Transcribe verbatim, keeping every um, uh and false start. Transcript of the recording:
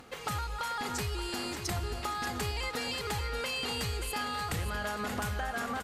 पापा जी चंपा देवी मम्मी सा राम पाता राम